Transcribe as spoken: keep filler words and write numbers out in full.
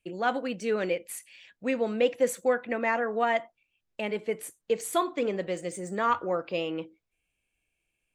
we love what we do, and it's, we will make this work no matter what. And if it's, if something in the business is not working,